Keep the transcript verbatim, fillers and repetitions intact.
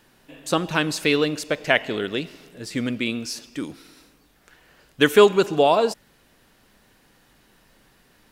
sometimes failing spectacularly, as human beings do. They're filled with laws